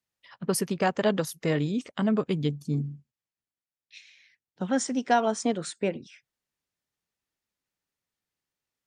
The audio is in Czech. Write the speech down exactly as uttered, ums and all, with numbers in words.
A to se týká teda dospělých anebo i dětí? Tohle se týká vlastně dospělých.